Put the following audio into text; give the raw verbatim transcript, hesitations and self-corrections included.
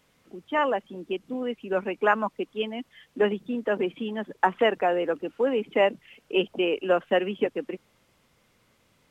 escuchar las inquietudes y los reclamos que tienen los distintos vecinos acerca de lo que puede ser este, los servicios que prestan.